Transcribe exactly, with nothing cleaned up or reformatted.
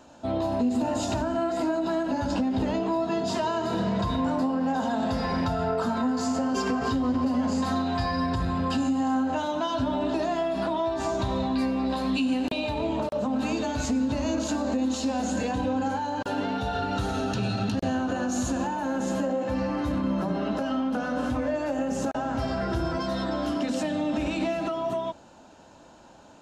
Estas ganas tremendas que tengo de echar a volar, como estas canciones que hablan a lo lejos, y en mi hombro dolida silencio te echaste a llorar y me abrazaste con tanta fuerza que sentí que todo